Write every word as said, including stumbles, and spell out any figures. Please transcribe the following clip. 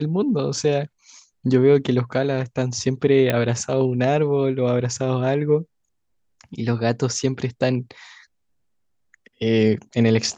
del mundo. O sea, yo veo que los calas están siempre abrazados a un árbol o abrazados a algo, y los gatos siempre están eh, en el extremo